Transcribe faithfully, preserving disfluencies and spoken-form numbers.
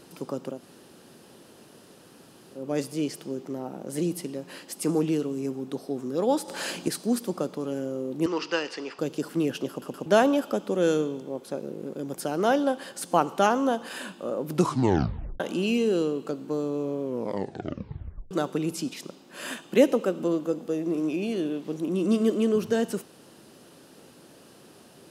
ту, которая воздействует на зрителя, стимулируя его духовный рост, искусство, которое не нуждается ни в каких внешних оправданиях, которое эмоционально, спонтанно, вдохновенно и как бы аполитично. При этом как бы, как бы и не, не, не нуждается в